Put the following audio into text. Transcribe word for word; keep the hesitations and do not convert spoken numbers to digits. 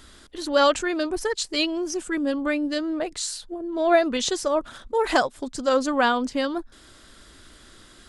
It is well to remember such things if remembering them makes one more ambitious or more helpful to those around him.